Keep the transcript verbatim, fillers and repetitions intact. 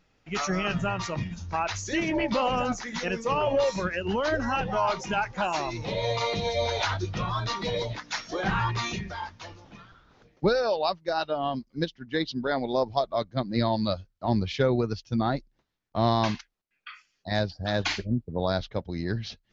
Get your hands on some hot, steamy buns, and it's all over at learn hot dogs dot com. Well, I've got um, Mister Jason Brown with Love Hot Dog Company on the on the show with us tonight, um, as has been for the last couple of years.